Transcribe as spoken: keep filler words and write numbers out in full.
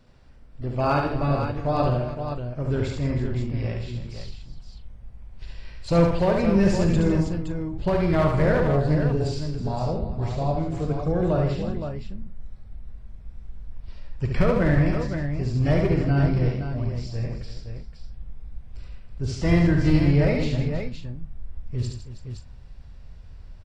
divided by the product of their standard deviations. So plugging this into, plugging our variables into this model, we're solving for the correlation. The covariance is negative ninety-eight point six. The standard deviation is